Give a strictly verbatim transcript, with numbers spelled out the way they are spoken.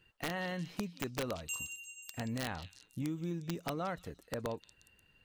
and hit the bell icon. And now you will be alerted about